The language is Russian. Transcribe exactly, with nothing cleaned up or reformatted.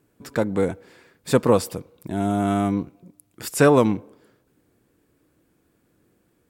Как бы все просто. В целом